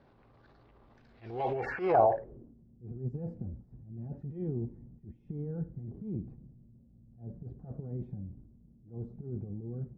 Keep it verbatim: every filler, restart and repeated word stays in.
And what we'll feel is resistance, and that's due to shear and heat as this preparation goes through the lure